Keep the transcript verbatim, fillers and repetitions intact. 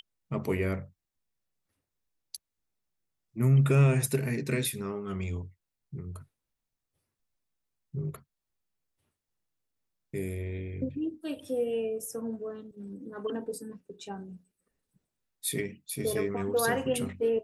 apoyar. Nunca he, tra- he traicionado a un amigo. Nunca, nunca. Eh, Dijiste que sos un buen, una buena persona escuchando, sí, sí, pero sí, me cuando gusta alguien escuchar. te